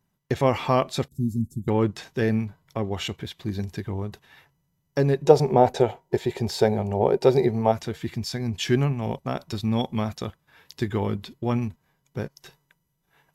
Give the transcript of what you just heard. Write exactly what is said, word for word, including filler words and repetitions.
if our hearts are pleasing to God, then our worship is pleasing to God. And it doesn't matter if you can sing or not. It doesn't even matter if you can sing in tune or not. That does not matter to God one bit.